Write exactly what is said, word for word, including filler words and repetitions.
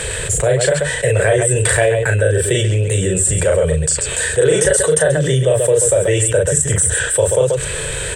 structure and rising crime under the failing A N C government. The latest quarterly Labour Force Survey statistics for fourth